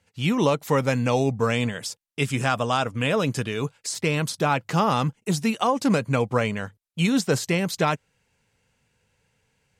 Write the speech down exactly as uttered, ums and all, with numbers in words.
You look for the no-brainers. If you have a lot of mailing to do, Stamps dot com is the ultimate no-brainer. Use the Stamps dot com